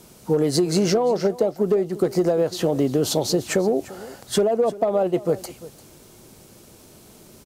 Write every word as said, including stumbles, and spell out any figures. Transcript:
Pour les exigeants, jetez un coup d'œil du côté de la version des deux cent sept chevaux, cela doit pas mal dépoter.